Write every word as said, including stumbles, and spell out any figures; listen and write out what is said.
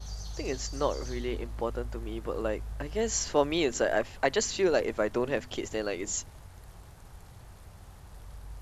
I think it's not really important to me, but like I guess for me it's like I I just feel like if I don't have kids then like it's